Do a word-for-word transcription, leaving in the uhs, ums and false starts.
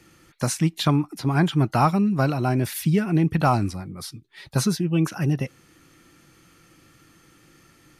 Das liegt schon zum einen schon mal daran, weil alleine vier an den Pedalen sein müssen. Das ist übrigens eine der